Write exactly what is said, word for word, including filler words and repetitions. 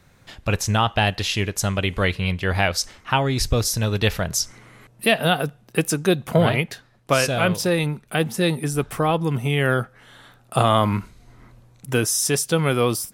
But it's not bad to shoot at somebody breaking into your house. How are you supposed to know the difference? Yeah, uh, it's a good point. Right? But so, I'm saying, I'm saying, is the problem here um, the system or those